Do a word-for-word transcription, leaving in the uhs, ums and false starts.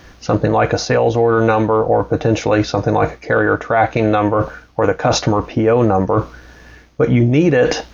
something like a sales order number, or potentially something like a carrier tracking number or the customer P O number. But you need it